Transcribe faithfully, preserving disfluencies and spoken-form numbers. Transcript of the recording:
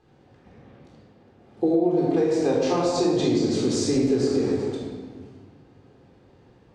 All who place their trust in Jesus receive this gift.